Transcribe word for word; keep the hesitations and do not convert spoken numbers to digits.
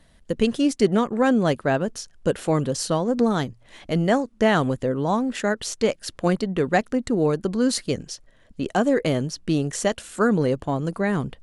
The Pinkies did not run like rabbits, but formed a solid line and knelt down with their long, sharp sticks pointed directly toward the Blueskins, the other ends being set firmly upon the ground.